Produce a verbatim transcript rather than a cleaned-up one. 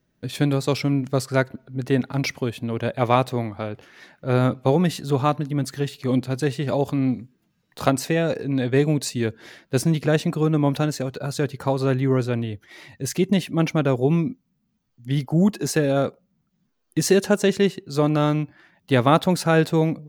Ich finde, du hast auch schon was gesagt mit den Ansprüchen oder Erwartungen halt. Äh, warum ich so hart mit ihm ins Gericht gehe und tatsächlich auch 'n Transfer in Erwägung ziehe, das sind die gleichen Gründe. Momentan ist ja auch hast du ja auch die Causa Leroy Sané. Es geht nicht manchmal darum, wie gut ist er ist er tatsächlich, sondern die Erwartungshaltung